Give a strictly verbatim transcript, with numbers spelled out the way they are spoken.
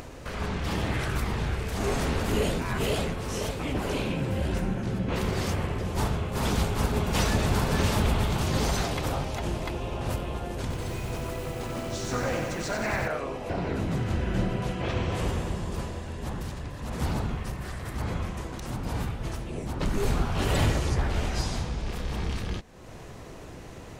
Straight as an arrow.